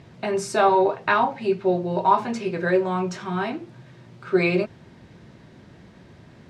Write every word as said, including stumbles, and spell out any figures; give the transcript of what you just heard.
And so owl people will often take a very long time creating